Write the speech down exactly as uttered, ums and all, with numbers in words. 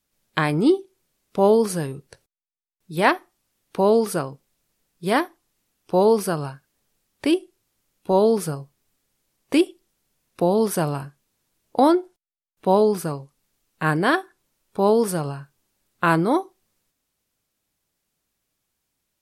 Они ползают. Я ползал. Я ползала. Ты ползал. Ты ползала. Он ползал. Она ползала. Оно